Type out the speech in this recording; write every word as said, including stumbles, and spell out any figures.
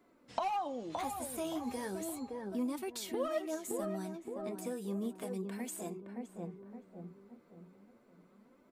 Oh! As the saying goes, you never truly know someone until you meet them in person.